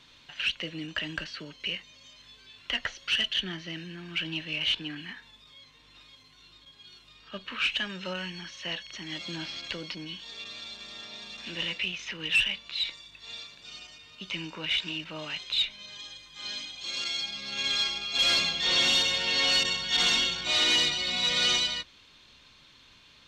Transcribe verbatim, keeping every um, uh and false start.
w sztywnym kręgosłupie, tak sprzeczna ze mną, że niewyjaśniona. Opuszczam wolno serce na dno studni, by lepiej słyszeć i tym głośniej wołać.